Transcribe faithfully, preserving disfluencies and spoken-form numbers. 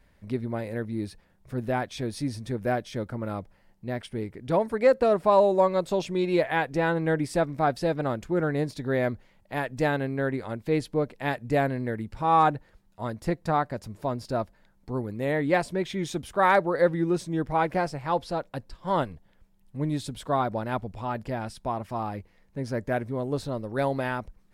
give you my interviews for that show, season two of that show coming up next week. Don't forget, though, to follow along on social media at Down and Nerdy seven five seven on Twitter and Instagram, at Down and Nerdy on Facebook, at Down and Nerdy Pod on TikTok. Got some fun stuff brewing there. Yes, make sure you subscribe wherever you listen to your podcast. It helps out a ton when you subscribe on Apple Podcasts, Spotify, things like that. If you want to listen on the Realm app,